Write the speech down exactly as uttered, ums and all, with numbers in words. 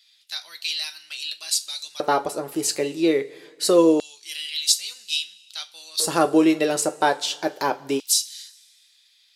or kailangan mailabas bago matapos ang fiscal year. So, i-release na yung game, tapos sahabulin na lang sa patch at updates.